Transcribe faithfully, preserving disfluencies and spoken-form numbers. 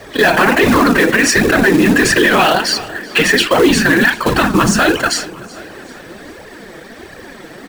La parte norte presenta pendientes elevadas que se suavizan en las cotas más altas.